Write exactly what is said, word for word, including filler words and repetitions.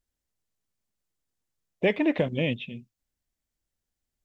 Tecnicamente,